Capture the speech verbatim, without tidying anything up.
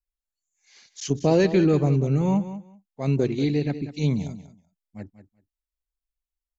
Su padre lo abandonó cuando Ariel era pequeño.